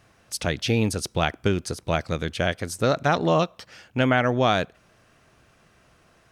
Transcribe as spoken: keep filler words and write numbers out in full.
It's tight jeans, it's black boots, it's black leather jackets. That, that look, no matter what,